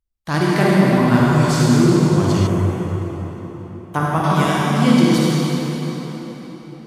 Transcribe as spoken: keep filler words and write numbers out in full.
Tarikan mempengaruhi seluruh wajahnya. Tampaknya dia jadi